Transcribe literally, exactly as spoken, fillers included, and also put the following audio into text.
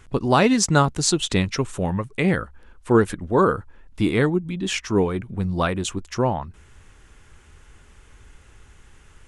But light is not the substantial form of air, for if it were, the air would be destroyed when light is withdrawn.